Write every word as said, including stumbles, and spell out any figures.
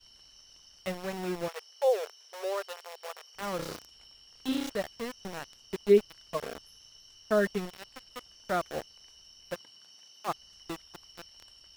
And when we wanted coal more than we wanted powder, he set his men to dig coal, charging them for trouble, but not to